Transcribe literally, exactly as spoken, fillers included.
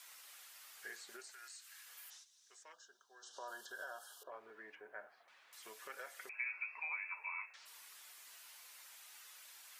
Okay, so this is the function corresponding to f on the region F. So we'll put f command deployed.